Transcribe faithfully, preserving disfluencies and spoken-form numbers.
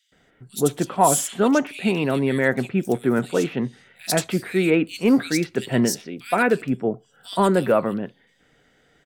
was to cause so much pain on the American people through inflation as to create increased dependency by the people on the government